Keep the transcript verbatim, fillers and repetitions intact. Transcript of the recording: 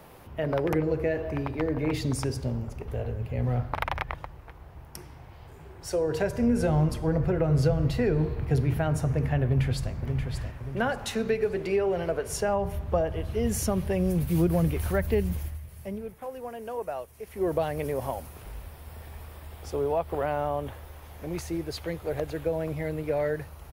And uh, we're going to look at the irrigation system. Let's get that in the camera. So we're testing the zones. We're going to put it on zone two because we found something kind of interesting. Interesting. Not too big of a deal in and of itself, but it is something you would want to get corrected and you would probably want to know about if you were buying a new home. So we walk around and we see the sprinkler heads are going here in the yard.